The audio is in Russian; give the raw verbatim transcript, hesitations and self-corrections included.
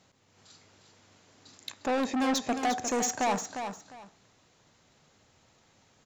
полуфинал спартак цска